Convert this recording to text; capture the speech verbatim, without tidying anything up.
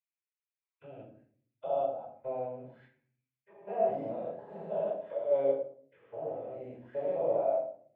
อืมเออเออเออเออเออ